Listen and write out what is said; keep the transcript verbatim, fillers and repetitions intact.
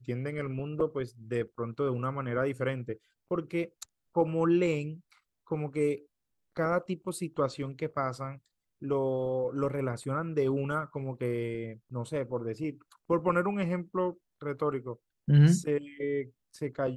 entienden el mundo pues de pronto de una manera diferente, porque como leen, como que cada tipo de situación que pasan lo, lo relacionan de una, como que, no sé, por decir, por poner un ejemplo retórico, Ujú. se, se cayó